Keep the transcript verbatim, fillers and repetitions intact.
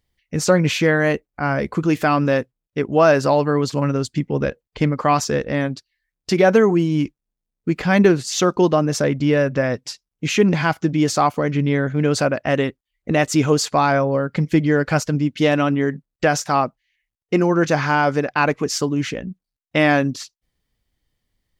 and starting to share it, I quickly found that it was, Oliver was one of those people that came across it. And together we, we kind of circled on this idea that you shouldn't have to be a software engineer who knows how to edit an Etsy host file or configure a custom V P N on your desktop in order to have an adequate solution. And